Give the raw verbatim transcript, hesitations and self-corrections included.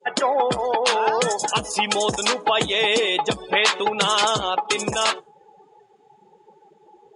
ਅਸੀਂ ਮੌਤ ਨੂੰ ਪਾਈਏ ਜੱਫੇ ਤੂੰ ਨਾ ਤਿੰਨਾ